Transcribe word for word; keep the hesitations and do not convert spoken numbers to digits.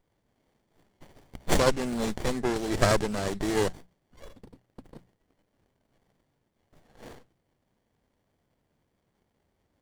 Suddenly Kimberly had an idea.